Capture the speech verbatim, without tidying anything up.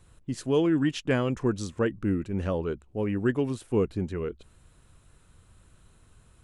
He slowly reached down towards his right boot and held it, while he wriggled his foot into it.